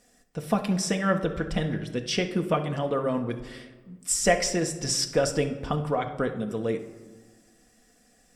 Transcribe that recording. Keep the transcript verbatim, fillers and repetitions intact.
The fucking singer of the Pretenders. The chick who fucking held her own with sexist, disgusting punk rock Britain of the late